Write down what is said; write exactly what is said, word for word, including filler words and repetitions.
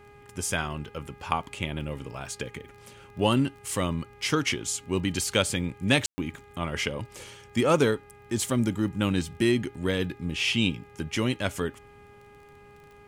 the sound of the pop canon over the last decade. One from Chvrches we'll be discussing next week on our show. The other is from the group known as Big Red Machine, the joint effort